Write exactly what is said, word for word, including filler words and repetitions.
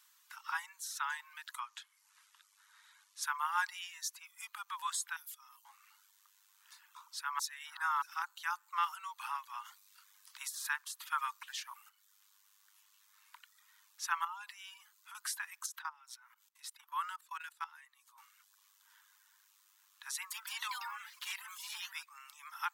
Einssein mit Gott. Samadhi ist die überbewusste Erfahrung. Samasena Adhyatma Anubhava, die Selbstverwirklichung. Samadhi, höchste Ekstase, ist die wonnevolle Vereinigung. Das Individuum geht im Ewigen, im